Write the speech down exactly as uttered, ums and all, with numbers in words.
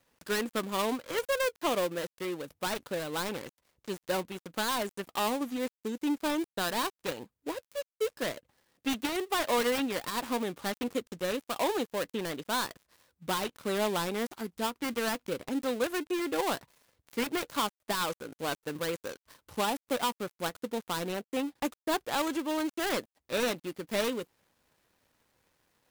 Grin from home isn't a total mystery with Bright Clear aligners. Just don't be surprised if all of your sleuthing friends start asking, what's the secret? Begin by ordering your at-home impression kit today for only fourteen ninety-five. Bright Clear aligners are doctor-directed and delivered to your door. Treatment costs thousands less than braces. Plus, they offer flexible financing, accept eligible insurance, and you can pay with